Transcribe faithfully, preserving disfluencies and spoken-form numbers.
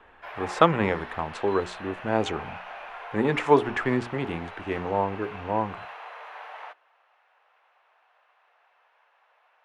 The summoning of the council rested with Mazarin, and the intervals between its meetings became longer and longer.